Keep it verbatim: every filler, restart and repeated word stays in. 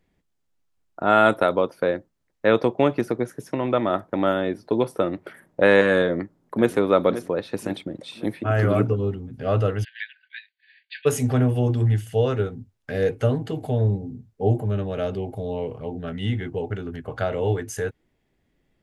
Ah, tá, boto fé. É, eu tô com um aqui, só que eu esqueci o nome da marca, mas eu tô gostando. É, comecei a usar Body Splash recentemente. Enfim, Ah, eu tudo de bom. adoro. Eu adoro. Tipo assim, quando eu vou dormir fora, é, tanto com ou com meu namorado ou com a- alguma amiga, igual quando eu dormi com a Carol, etcétera.